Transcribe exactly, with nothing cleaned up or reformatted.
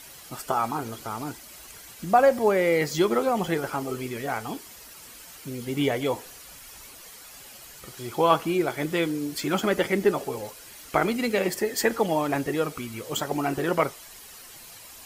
No estaba mal, no estaba mal. Vale, pues yo creo que vamos a ir dejando el vídeo ya, ¿no? Diría yo. Porque si juego aquí, la gente... Si no se mete gente, no juego. Para mí tiene que ser como el anterior vídeo. O sea, como el anterior partido.